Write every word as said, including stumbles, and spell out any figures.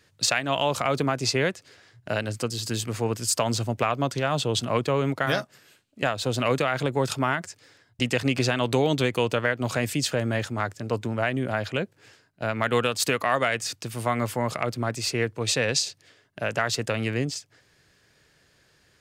zijn al, al geautomatiseerd. Uh, dat, dat is dus bijvoorbeeld het stansen van plaatmateriaal, zoals een auto in elkaar. Ja. ja, zoals een auto eigenlijk wordt gemaakt. Die technieken zijn al doorontwikkeld. Daar werd nog geen fietsframe mee gemaakt. En dat doen wij nu eigenlijk. Uh, maar door dat stuk arbeid te vervangen voor een geautomatiseerd proces, uh, daar zit dan je winst.